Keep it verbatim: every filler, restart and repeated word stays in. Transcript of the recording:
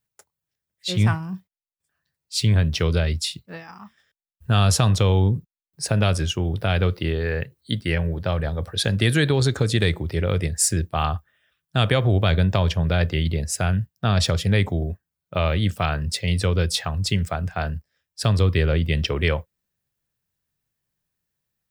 非常心很揪在一起。对啊，那上周三大指数大概都跌 一点五 到 百分之二， 跌最多是科技类股跌了 二点四八， 那标普五百跟道琼大概跌 一点三， 那小型类股呃一反前一周的强劲反弹，上周跌了 一点九六。